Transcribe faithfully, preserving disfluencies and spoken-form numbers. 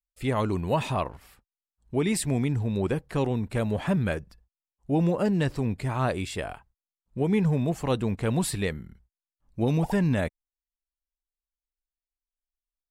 فعل وحرف، والاسم منه مذكر كمحمد، ومؤنث كعائشة، ومنه مفرد كمسلم، ومثنى